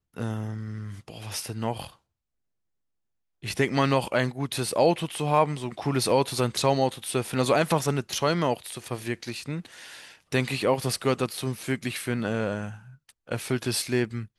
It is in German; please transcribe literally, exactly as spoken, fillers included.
Ähm, boah, was denn noch? Ich denke mal noch ein gutes Auto zu haben, so ein cooles Auto, sein Traumauto zu erfüllen. Also einfach seine Träume auch zu verwirklichen. Denke ich auch, das gehört dazu wirklich für ein äh, erfülltes Leben.